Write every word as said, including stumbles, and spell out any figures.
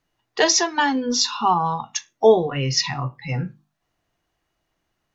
Does a man's heart always help him?